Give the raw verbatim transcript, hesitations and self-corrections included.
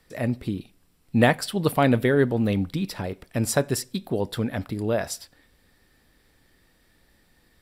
N P. Next, we'll define a variable named dtype and set this equal to an empty list.